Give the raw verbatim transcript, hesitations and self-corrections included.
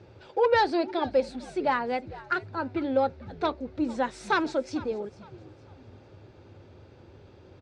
Ou besoin camper sous cigarette ak un pilote tant que pizza ça me sorti de